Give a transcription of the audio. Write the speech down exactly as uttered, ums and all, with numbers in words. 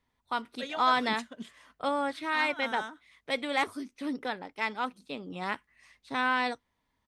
ความคิดอ้อไปยุ่งกับคนนะจน เออใช่ อ่าฮะไปแบบไปดูแลคนจนก่อนละกันอ้อคิดอย่างเงี้ยใช่